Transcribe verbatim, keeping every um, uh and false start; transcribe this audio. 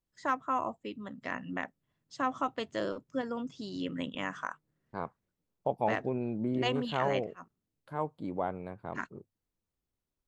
ชอบเข้าออฟฟิศเหมือนกันแบบชอบเข้าไปเจอเพื่อนร่วมทีมอะไรเงี้ยค่ะครับพอของแบบคุณบีได้มีนี่เข้าอะไรทเข้ากี่วันนะครัำบค่ะ